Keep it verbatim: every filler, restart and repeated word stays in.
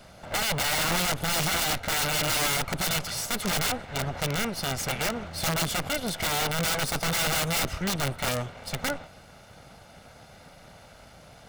E ben projet avec le côté électricité tout va bien, il y a beaucoup de monde, c'est agréable. C'est une bonne surprise parce qu'on s'attendait à avoir de la pluie, donc euh, c'est cool.